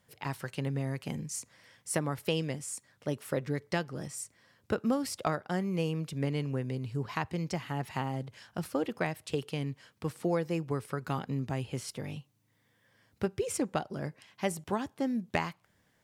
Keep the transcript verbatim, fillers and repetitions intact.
African Americans. Some are famous, like Frederick Douglass, but most are unnamed men and women who happen to have had a photograph taken before they were forgotten by history. But Bisa Butler has brought them back.